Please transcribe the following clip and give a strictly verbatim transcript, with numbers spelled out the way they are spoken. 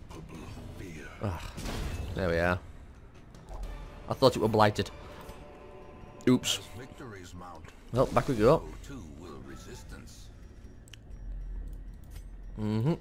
Ugh. There we are. I thought it were blighted. Oops. Well, back we go. Mm-hmm.